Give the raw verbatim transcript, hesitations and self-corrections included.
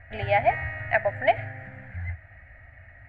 लिया है। अब अपने